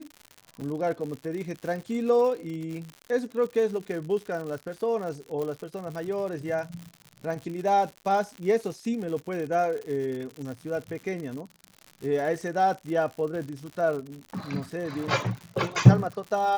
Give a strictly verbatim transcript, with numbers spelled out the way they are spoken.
Un lugar, como te dije, tranquilo, y eso creo que es lo que buscan las personas o las personas mayores, ya tranquilidad, paz, y eso sí me lo puede dar eh, una ciudad pequeña, ¿no? Eh, a esa edad ya podré disfrutar, no sé, de una calma total,